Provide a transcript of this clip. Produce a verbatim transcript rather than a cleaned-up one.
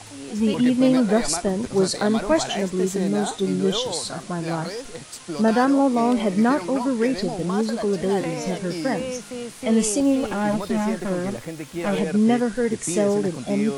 The evening thus spent was unquestionably the most delicious of my life. Madame Lalande had not overrated the musical abilities of her friends, and the singing I had heard I had never heard excelled in any